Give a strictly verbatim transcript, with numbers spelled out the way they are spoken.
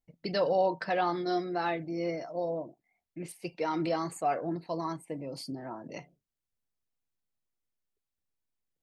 Bir de o karanlığın verdiği o mistik bir ambiyans var. Onu falan seviyorsun herhalde.